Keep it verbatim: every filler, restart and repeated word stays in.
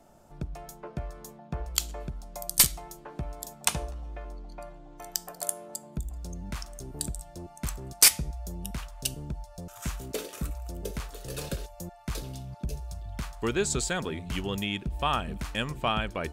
For this assembly, you will need five M five by